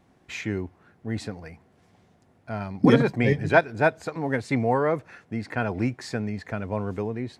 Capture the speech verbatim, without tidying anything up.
issue recently. Um, what yeah, does this mean? Is that, is that something we're going to see more of, these kind of leaks and these kind of vulnerabilities?